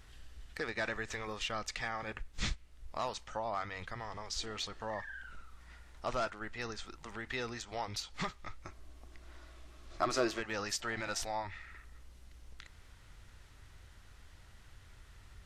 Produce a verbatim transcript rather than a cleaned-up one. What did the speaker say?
Okay, we got every single those shots counted. Well, that was pro, I mean, come on, that was seriously pro. I thought I had to repeat at least, repeat at least once. I'm gonna say this video be at least three minutes long.